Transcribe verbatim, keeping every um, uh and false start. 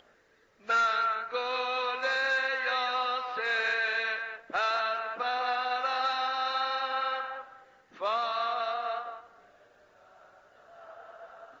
من گل یاسر پرپرم